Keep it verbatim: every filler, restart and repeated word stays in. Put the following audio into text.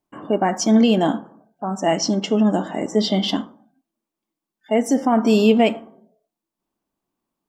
会把精力呢放在新出生的孩子身上，孩子放第一位。